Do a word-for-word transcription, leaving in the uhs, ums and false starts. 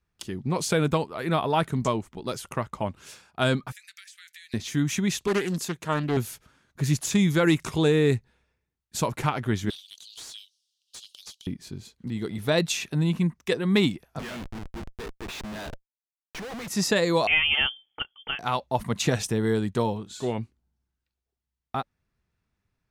you. I'm not saying I don't, you know, I like them both, but let's crack on. Um, I think the best way of doing this, should, should we split it into kind of, because there's two very clear sort of categories with pizzas. You got your veg, and then you can get the meat. Yeah. Do you want me to say what out off my chest here really does? Go on.